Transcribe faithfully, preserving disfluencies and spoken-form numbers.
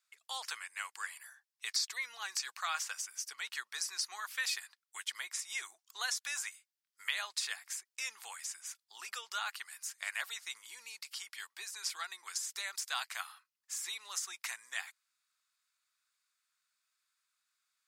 The ultimate no-brainer. It streamlines your processes to make your business more efficient, which makes you less busy. Mail checks, invoices, legal documents, and everything you need to keep your business running with Stamps dot com. Seamlessly connect.